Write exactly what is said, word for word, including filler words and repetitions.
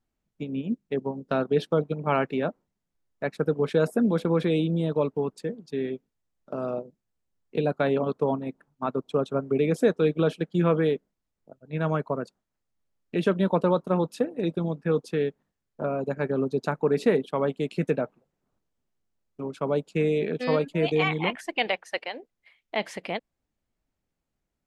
তিনি এবং তার বেশ কয়েকজন ভাড়াটিয়া একসাথে বসে আছেন। বসে বসে এই নিয়ে গল্প হচ্ছে যে আহ এলাকায় হয়তো অনেক মাদক চোরাচালান বেড়ে গেছে, তো এগুলো আসলে কিভাবে আহ, নিরাময় করা যায় এইসব নিয়ে কথাবার্তা হচ্ছে। এর মধ্যে হচ্ছে আহ, দেখা গেল যে চাকর এসে সবাইকে খেতে ডাকলো। তো সবাই খেয়ে উম, সবাই খেয়ে এ- দিয়ে এ- নিল। এক সেকেন্ড এক সেকেন্ড এক সেকেন্ড